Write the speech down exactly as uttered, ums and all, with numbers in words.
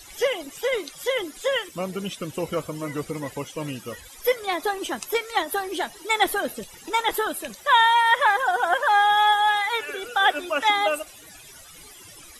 Sən, sən, sən, sən. Mən demişdim, çox yaxından götürmə, xoşlamayacaq. Silməyən soymuşam, silməyən soymuşam. Nənəsi ölsün, nənəsi ölsün. Ha, ha, ha, ha, everybody dance.